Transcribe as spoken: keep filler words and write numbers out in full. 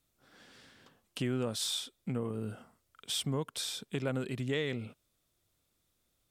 givet os noget smukt, et eller andet ideal,